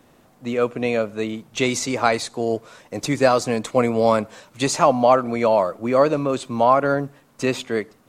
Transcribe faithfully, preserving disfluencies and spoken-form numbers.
the opening of the J C High School in two thousand twenty-one, just how modern we are. We are the most modern district